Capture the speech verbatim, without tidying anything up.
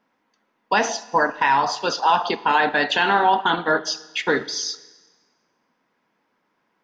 Westport House was occupied by General Humbert's troops.